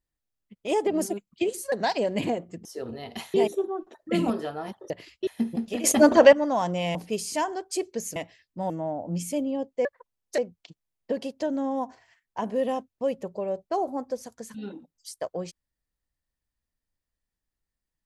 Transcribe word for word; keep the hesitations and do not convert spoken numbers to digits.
いや、でもそれキリストじゃないよねって。ですよね。キリストの食べ物じゃない。キリストの食べ物はね、フィッシュ&チップスね、もうのお店によってギットギトの油っぽいところと、ほんとサクサクした美味しい。